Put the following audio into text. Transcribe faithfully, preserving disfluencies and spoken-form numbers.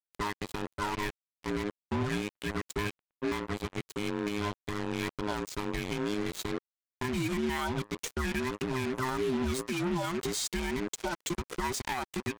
Members of the team kneel firmly alongside the ammunition, and even now with the trail of the wind on, you still want to stand and talk to the press after the